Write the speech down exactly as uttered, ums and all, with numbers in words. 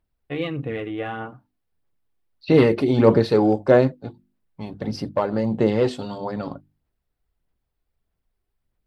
bien, debería, Sí, es que, y lo que se busca es eh, principalmente eso, ¿no? Bueno,